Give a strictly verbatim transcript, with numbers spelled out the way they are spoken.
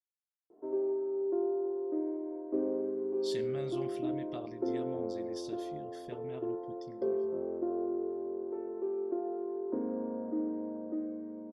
Ses mains enflammées par les diamants et les saphirs fermèrent le petit livre.